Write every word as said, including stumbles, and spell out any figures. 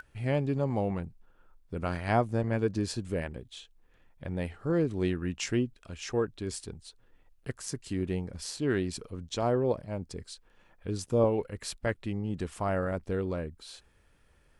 hand in a moment that I have them at a disadvantage, and they hurriedly retreat a short distance, executing a series of gyral antics as though expecting me to fire at their legs.